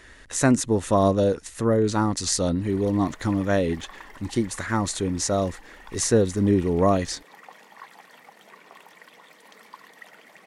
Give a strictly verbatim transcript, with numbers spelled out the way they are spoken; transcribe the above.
sensible father throws out a son who will not come of age and keeps the house to himself, it serves the noodle right.